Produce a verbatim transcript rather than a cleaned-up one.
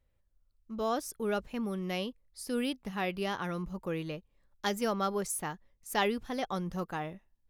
বছ ওৰফে মুন্নাই চুৰিত ধাৰ দিয়া আৰম্ভ কৰিলে আজি অমাৱস্যা চাৰিওফালে অন্ধকাৰ